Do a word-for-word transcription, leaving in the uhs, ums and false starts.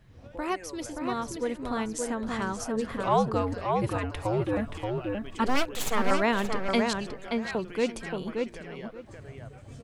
Perhaps Missus Moss would have planned somehow so we could all go if I told her. I'd like to stand around and, and, and feel good to me. Good to me.